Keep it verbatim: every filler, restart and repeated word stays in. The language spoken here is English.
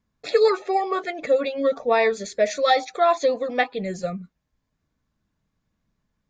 A particular form of encoding requires a specialized crossover mechanism.